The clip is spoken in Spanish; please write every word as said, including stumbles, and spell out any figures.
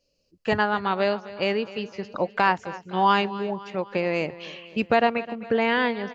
que nada más veo edificios o casas, no hay mucho que ver. Y para mi cumpleaños